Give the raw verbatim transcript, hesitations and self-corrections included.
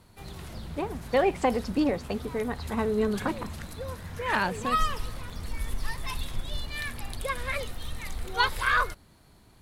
Yeah, really excited to be here. Thank you very much for having me on the podcast. Yeah, so excited.